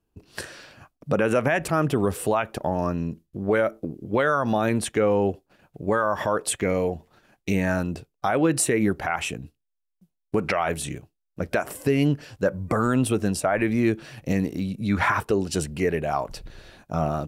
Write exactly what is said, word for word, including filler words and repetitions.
But as I've had time to reflect on where where our minds go, where our hearts go, and I would say your passion, what drives you, like that thing that burns within inside of you, and you have to just get it out. Uh,